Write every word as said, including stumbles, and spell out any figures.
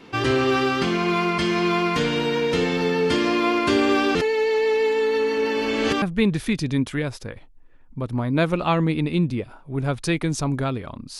have been defeated in Trieste, but my naval army in India will have taken some galleons.